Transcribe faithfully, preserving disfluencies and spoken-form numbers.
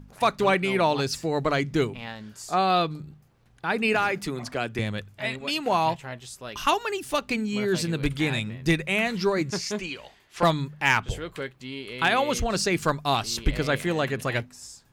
fuck do I need all this for? But I do. And um, I need iTunes. goddammit. And, and meanwhile, I just, like, how many fucking years in the beginning did Android steal from Apple? Just real quick, D A I almost want to say from us because I feel like it's like a